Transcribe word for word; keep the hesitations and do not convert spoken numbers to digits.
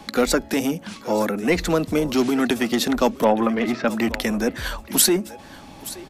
कर सकते हैं और नेक्स्ट मंथ में जो भी नोटिफिकेशन का प्रॉब्लम है इस अपडेट के अंदर उसे